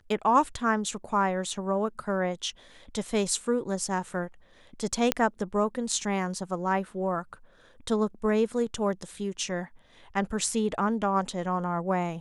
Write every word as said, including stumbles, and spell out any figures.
It oft-times requires heroic courage to face fruitless effort, to take up the broken strands of a life work, to look bravely toward the future, and proceed undaunted on our way.